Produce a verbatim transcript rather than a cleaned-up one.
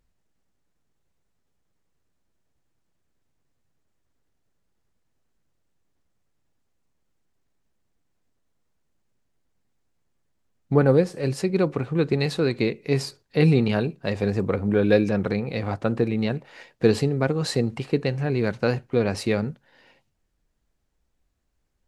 Bueno, ¿ves? El Sekiro, por ejemplo, tiene eso de que es, es lineal, a diferencia, por ejemplo, del Elden Ring, es bastante lineal, pero sin embargo sentís que tenés la libertad de exploración.